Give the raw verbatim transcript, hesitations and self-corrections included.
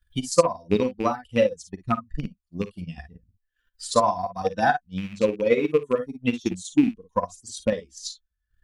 He saw little black heads become pink looking at him. Saw by that means a wave of recognition sweep across the space.